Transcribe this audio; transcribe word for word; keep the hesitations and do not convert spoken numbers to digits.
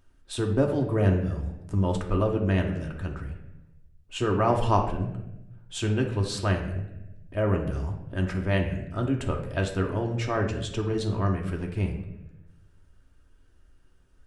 Sir Bevil Granville, the most beloved man of that country, Sir Ralph Hopton, Sir Nicholas Slanning, Arundel, and Trevanion undertook as their own charges to raise an army for the king.